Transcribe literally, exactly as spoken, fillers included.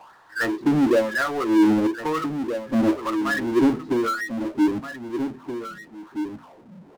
la química del agua y mejor para formar el hidróxido de